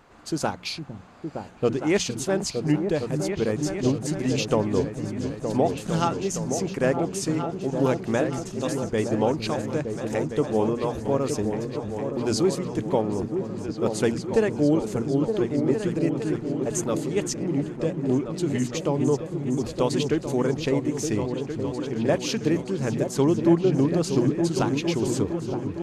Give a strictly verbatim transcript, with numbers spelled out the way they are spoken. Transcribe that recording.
zu sechs. Nach den ersten zwanzig Minuten hat es bereits null zu drei gestanden. Die Machtverhältnisse waren geregelt und man hat gemerkt, dass die beiden Mannschaften keine Goal-Nachbarn sind. Und so ist es weitergegangen. Nach zwei weiteren Goals für Ultra im Mitteldrittel hat es nach vierzig Minuten null zu fünf gestanden und das war dort die Vorentscheidung. Im letzten Drittel haben die Solothurner null zu null zu sechs geschossen.